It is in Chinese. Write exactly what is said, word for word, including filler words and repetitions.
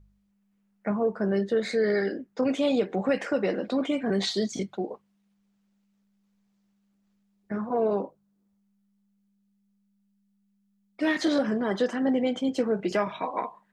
然后可能就是冬天也不会特别冷，冬天可能十几度。然后对啊，就是很暖，就他们那边天气会比较好。